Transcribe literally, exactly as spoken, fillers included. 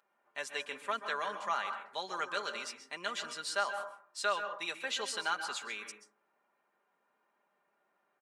as they confront their own pride, vulnerabilities, and notions of self. So, the official synopsis reads,